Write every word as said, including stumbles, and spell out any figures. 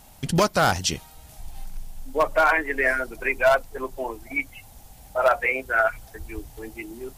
Muito boa tarde. Boa tarde, Leandro. Obrigado pelo convite. Parabéns à Rádio Band News.